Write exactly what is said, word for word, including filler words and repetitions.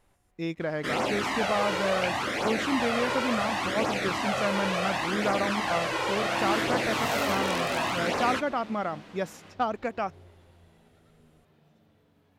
एक रहेगा। फिर इसके बाद ओशन डेवियर का भी नाम बहुत इंटरेस्टिंग सा है, मैं नाम भूल जा रहा हूँ। तो चारकट ऐसा नाम है, चारकट आत्माराम, यस चारकट।